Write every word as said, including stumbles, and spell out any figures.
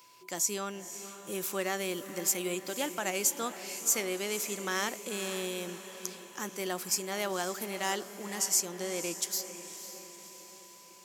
Eh, fuera del, del sello editorial. Para esto se debe de firmar eh, ante la Oficina de Abogado General una cesión de derechos.